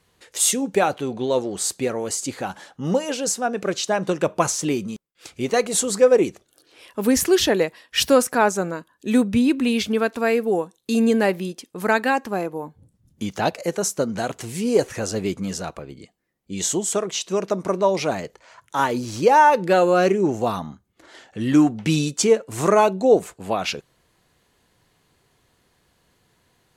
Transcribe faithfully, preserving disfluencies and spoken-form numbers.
Всю пятую главу с первого стиха. Мы же с вами прочитаем только последний. Итак, Иисус говорит: «Вы слышали, что сказано? Люби ближнего твоего и ненавидь врага твоего». Итак, это стандарт ветхозаветней заповеди. Иисус в сорок четвёртом продолжает: «А я говорю вам, любите врагов ваших».